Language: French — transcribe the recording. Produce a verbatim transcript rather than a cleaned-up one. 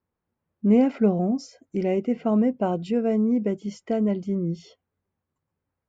Né à Florence, il a été formé par Giovanni Battista Naldini.